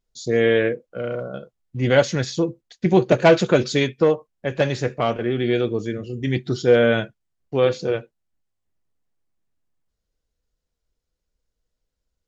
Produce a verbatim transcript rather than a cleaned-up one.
se, eh, diverso, nel senso, tipo da calcio calcetto e tennis e padel, io li vedo così, non so, dimmi tu se può essere.